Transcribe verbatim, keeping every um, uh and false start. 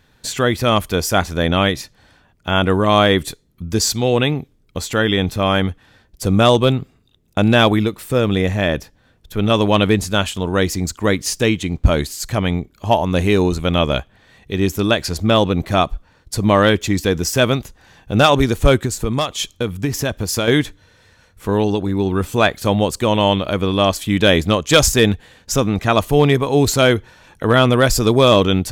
straight after Saturday night and arrived this morning, Australian time, to Melbourne. And now we look firmly ahead to another one of international racing's great staging posts, coming hot on the heels of another. It is the Lexus Melbourne Cup tomorrow, Tuesday the seventh, and that'll be the focus for much of this episode, for all that we will reflect on what's gone on over the last few days, not just in Southern California, but also around the rest of the world. And